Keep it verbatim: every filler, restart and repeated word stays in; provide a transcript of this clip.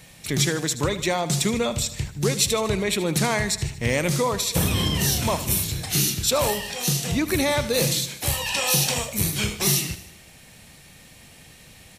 Service, brake jobs, tune-ups, Bridgestone and Michelin tires, and of course, mufflers. So, you can have this.